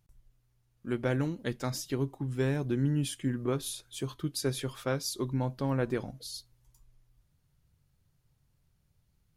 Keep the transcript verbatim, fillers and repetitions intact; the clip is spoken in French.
Le ballon est ainsi recouvert de minuscules bosses sur toute sa surface augmentant l'adhérence.